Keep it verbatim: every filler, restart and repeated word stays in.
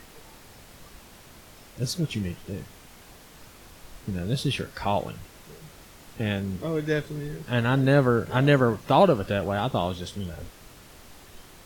This is what you need to do. You know, this is your calling. And oh, it definitely is. And I never, I never thought of it that way. I thought it was just, you know,